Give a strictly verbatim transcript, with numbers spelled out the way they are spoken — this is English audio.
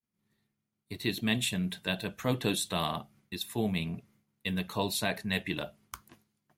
It is mentioned that a protostar is forming in the Coalsack Nebula.